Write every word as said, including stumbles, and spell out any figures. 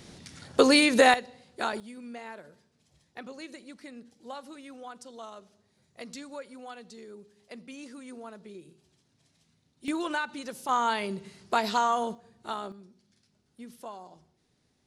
Believe that uh, you matter, and believe that you can love who you want to love and do what you want to do and be who you want to be. You will not be defined by how um, you fall.